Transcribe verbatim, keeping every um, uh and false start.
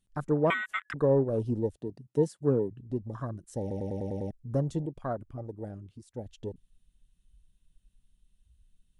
After one to go away he lifted. This word did Muhammad say. Then to depart upon the ground he stretched it.